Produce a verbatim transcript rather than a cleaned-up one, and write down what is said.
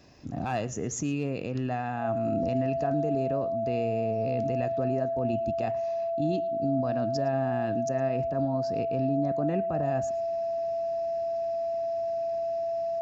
sigue en, la, en el candelero de, de la actualidad política. Y bueno, ya, ya estamos en línea con él para...